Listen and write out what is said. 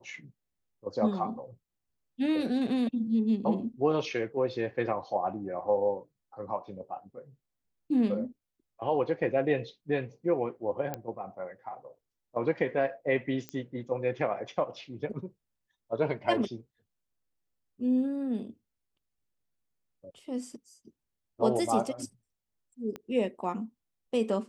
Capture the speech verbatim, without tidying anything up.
曲，都是要卡农。嗯嗯嗯嗯嗯嗯。我有学过一些非常华丽然后很好听的版本。嗯。对。然后我就可以在练练，因为我我会很多版本的卡农，我就可以在 A B C D 中间跳来跳去这样，我就很开心。嗯，确实是。我自己就是月光，贝多芬